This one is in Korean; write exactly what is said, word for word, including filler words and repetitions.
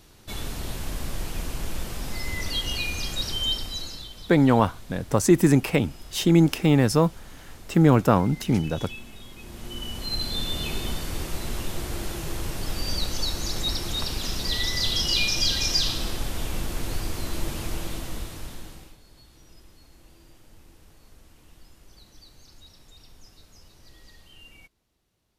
백영화 네, The Citizen Kane, 시민 케인에서 팀명을 따온 팀입니다.